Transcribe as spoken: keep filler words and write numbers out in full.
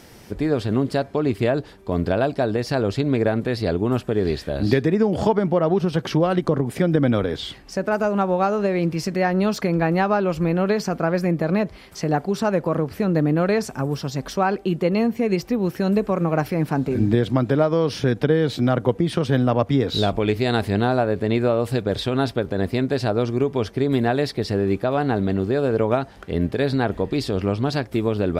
en un chat policial contra la alcaldesa, los inmigrantes y algunos periodistas. Detenido un joven por abuso sexual y corrupción de menores. Se trata de un abogado de veintisiete años que engañaba a los menores a través de Internet. Se le acusa de corrupción de menores, abuso sexual y tenencia y distribución de pornografía infantil. Desmantelados eh, tres narcopisos en Lavapiés. La Policía Nacional ha detenido a doce personas pertenecientes a dos grupos criminales que se dedicaban al menudeo de droga en tres narcopisos, los más activos del barrio.